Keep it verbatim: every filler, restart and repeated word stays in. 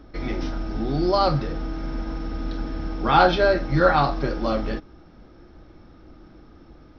Loved it. Raja, your outfit loved it.